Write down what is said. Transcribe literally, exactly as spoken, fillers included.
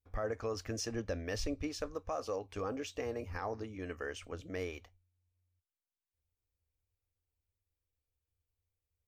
Particle is considered the missing piece of the puzzle to understanding how the universe was made.